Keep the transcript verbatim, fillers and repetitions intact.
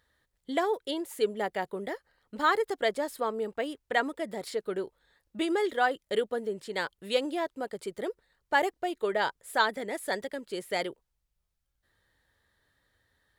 Love in Shimla కాకుండా, భారత ప్రజాస్వామ్యంపై ప్రముఖ దర్శకుడు బిమల్ రాయ్ రూపొందించిన వ్యంగ్యాత్మక చిత్రం పరఖ్ పై కూడా సాధన సంతకం చేశారు.